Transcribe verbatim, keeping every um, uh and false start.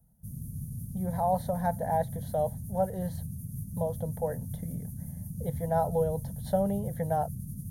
you also have to ask yourself, what is most important to you? If you're not loyal to Sony, if you're not